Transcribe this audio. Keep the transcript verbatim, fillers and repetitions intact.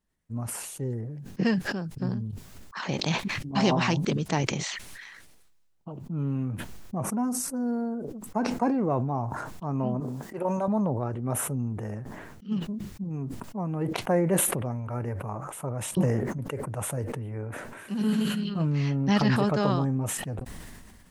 いますし、うんうんうん。うん、あれね。あれも入ってまみたいです。あ、うん、まあ、フランス、パリ、パリはまあ、あうん。の、いろんなものがありますんで、うん。うん、あの、行きたいレストランがあれば探しうん。てみてくださいという、うーん。うん、なる感じほど。かと思いますけど。